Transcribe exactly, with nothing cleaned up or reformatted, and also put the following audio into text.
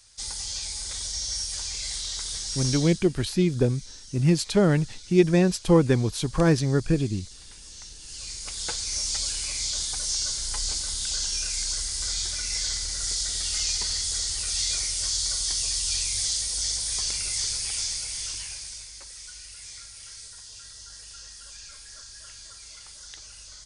When De Winter perceived them, in his turn he advanced toward them with surprising rapidity.